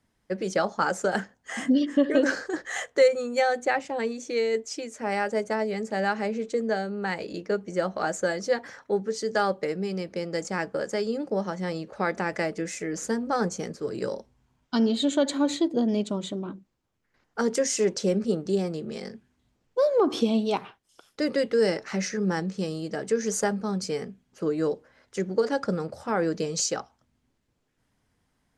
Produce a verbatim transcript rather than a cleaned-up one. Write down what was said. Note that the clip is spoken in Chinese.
也比较划算。如果对，你要加上一些器材呀，再加原材料，还是真的买一个比较划算。虽然我不知道北美那边的价格，在英国好像一块儿大概就是三磅钱左右。啊，你是说超市的那种是吗？啊，就是甜品店里面。那么便宜啊？对对对，还是蛮便宜的，就是三磅钱左右，只不过它可能块儿有点小。